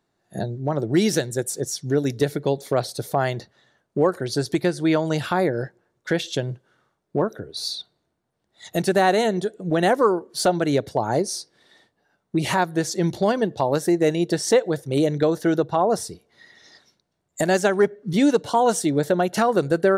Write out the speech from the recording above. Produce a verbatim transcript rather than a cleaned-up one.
And one of the reasons it's it's really difficult for us to find workers is because we only hire Christian workers. And to that end, whenever somebody applies, we have this employment policy. They need to sit with me and go through the policy. And as I review the policy with them, I tell them that there